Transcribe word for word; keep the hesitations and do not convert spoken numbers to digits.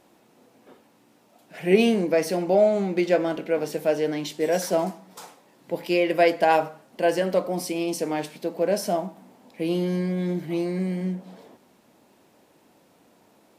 Hrim vai ser um bom Bija Mantra para você fazer na inspiração, porque ele vai estar tá trazendo tua consciência mais para o teu coração. Hrim, Hrim.